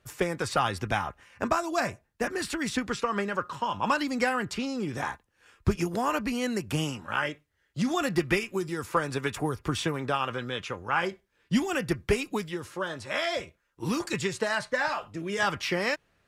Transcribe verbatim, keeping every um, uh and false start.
fantasized about. And by the way, that mystery superstar may never come. I'm not even guaranteeing you that. But you want to be in the game, right? You want to debate with your friends if it's worth pursuing Donovan Mitchell, right? You want to debate with your friends, hey, Luka just asked out. Do we have a chance?